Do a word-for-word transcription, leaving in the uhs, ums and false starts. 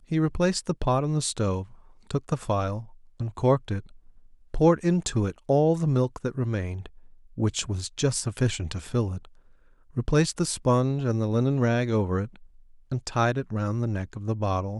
He replaced the pot on the stove, took the phial, uncorked it, poured into it all the milk that remained, which was just sufficient to fill it, replaced the sponge and the linen rag over it, and tied it round the neck of the bottle